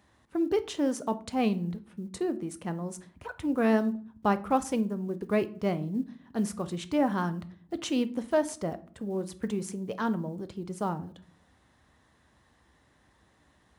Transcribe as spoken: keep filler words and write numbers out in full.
From bitches obtained from two of these kennels, Captain Graham, by crossing them with the Great Dane and Scottish Deerhound, achieved the first step towards producing the animal that he desired.